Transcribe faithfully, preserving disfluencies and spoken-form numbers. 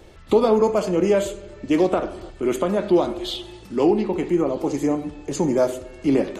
Toda Europa, señorías, llegó tarde, pero España actuó antes. Lo único que pido a la oposición es unidad y lealtad.